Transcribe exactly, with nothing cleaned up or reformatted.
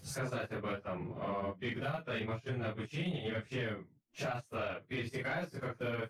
сказать об этом. Big Data и машинное обучение, они вообще часто пересекаются как-то